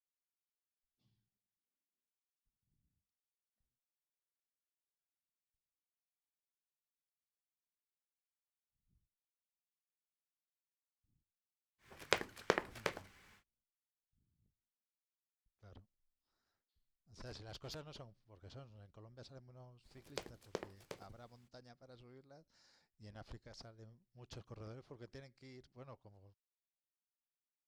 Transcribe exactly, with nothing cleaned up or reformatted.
Claro. O sea, si las cosas no son porque son, en Colombia salen buenos ciclistas porque habrá montaña para subirlas y en África salen muchos corredores porque tienen que ir, bueno, como